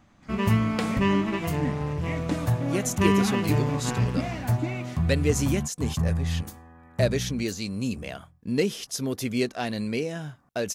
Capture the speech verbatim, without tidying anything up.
Jetzt geht es um die Wurstmutter. Wenn wir sie jetzt nicht erwischen, erwischen wir sie nie mehr. Nichts motiviert einen mehr als